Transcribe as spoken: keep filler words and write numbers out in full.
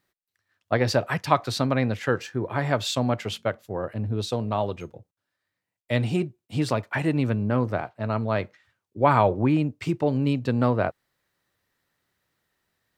Like I said, I talked to somebody in the church who I have so much respect for and who is so knowledgeable. And he he's like, I didn't even know that. And I'm like, wow, we people need to know that.